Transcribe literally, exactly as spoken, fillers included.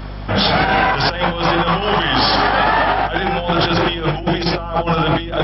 The same was in the movies. I didn't want to just be a movie star, I wanted to be a